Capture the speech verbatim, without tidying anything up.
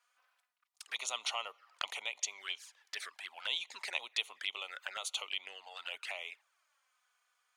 because I'm trying to, I'm connecting with different people. Now, you can connect with different people, and, and that's totally normal and okay.